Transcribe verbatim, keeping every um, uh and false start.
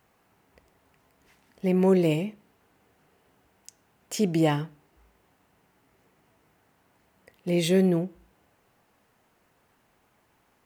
les mollets, tibia, les genoux,